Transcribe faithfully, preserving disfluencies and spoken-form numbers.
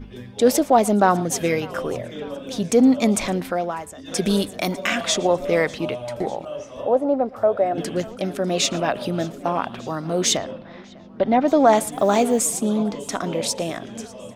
Joseph Weizenbaum was very clear. He didn't intend for ELIZA to be an actual therapeutic tool. It wasn't even programmed with information about human thought or emotion. But nevertheless, ELIZA seemed to understand.